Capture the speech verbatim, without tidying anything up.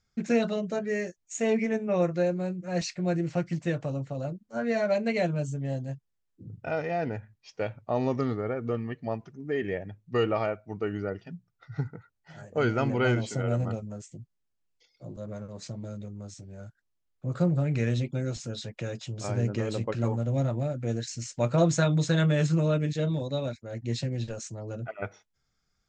Fakülte yapalım tabii. Sevgilin de orada, hemen aşkım hadi bir fakülte yapalım falan. Tabii ya, ben de gelmezdim yani. E, yani işte anladığım üzere dönmek mantıklı değil yani. Böyle hayat burada güzelken. O Aynen yüzden öyle. Ben burayı olsam ben düşünüyorum de ben. dönmezdim. Vallahi ben olsam ben de dönmezdim ya. Bakalım kanka, gelecek ne gösterecek ya. Kimisi de Aynen öyle gelecek bakalım. planları var ama belirsiz. Bakalım sen bu sene mezun olabilecek mi? O da var. Belki geçemeyeceğiz sınavları. Evet.